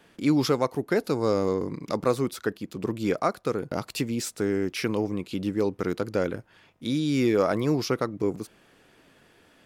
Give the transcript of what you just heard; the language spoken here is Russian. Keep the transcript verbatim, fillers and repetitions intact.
И уже вокруг этого образуются какие-то другие акторы, активисты, чиновники, девелоперы и так далее. И они уже как бы